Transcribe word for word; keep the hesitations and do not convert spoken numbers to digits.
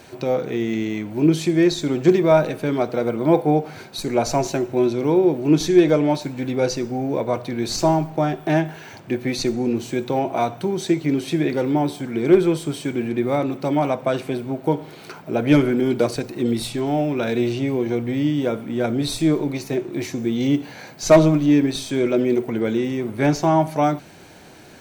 Et vous nous suivez sur Djoliba F M à travers Bamako sur la cent cinq point zéro. Vous nous suivez également sur Djoliba Ségou à partir de cent point un. Depuis Ségou, nous souhaitons à tous ceux qui nous suivent également sur les réseaux sociaux de Djoliba, notamment la page Facebook, la bienvenue dans cette émission. La régie aujourd'hui, il y a, il y a M. Augustin Echoubeyi, sans oublier M. Lamine Koulibaly, Vincent Franck.